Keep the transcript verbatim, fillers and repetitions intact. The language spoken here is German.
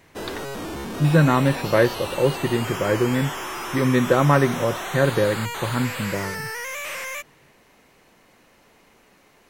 Dieser Name verweist auf ausgedehnte Waldungen, die um den damaligen Ort Herbergen vorhanden waren.